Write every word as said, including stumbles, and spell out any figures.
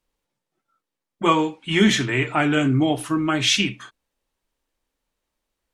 Well, usually I learn more from my sheep.